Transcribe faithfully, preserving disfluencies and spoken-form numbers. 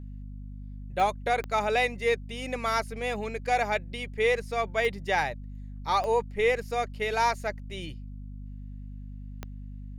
Doctor कहलनि जे तीन मासमे हुनकर हड्डी फेरसँ बढ़ि जायत आ ओ फेरसँ खेला सकतीह।